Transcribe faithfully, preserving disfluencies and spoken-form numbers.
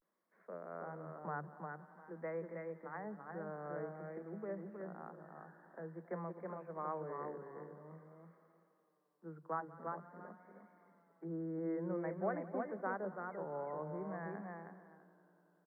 смерть, смерть людей, яких знаєш, яких ти любиш, з якими проживали дуже класні, класні. І ну, найболісніше зараз, що гине